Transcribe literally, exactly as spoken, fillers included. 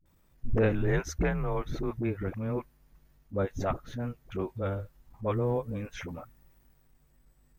The lens can also be removed by suction through a hollow instrument.